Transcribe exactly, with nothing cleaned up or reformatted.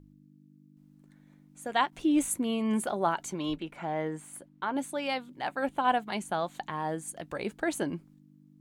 So that piece means a lot to me because honestly, I've never thought of myself as a brave person.